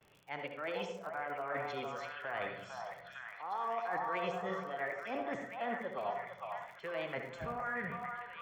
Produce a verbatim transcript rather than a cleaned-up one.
and the grace of our Lord Jesus Christ. All are graces that are indispensable to a mature